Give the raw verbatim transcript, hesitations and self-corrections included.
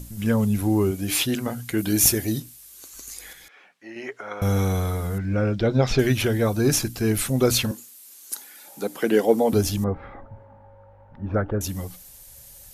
bien au niveau euh, des films que des séries. Et euh, la dernière série que j'ai regardée, c'était Fondation, d'après les romans d'Asimov, Isaac Asimov.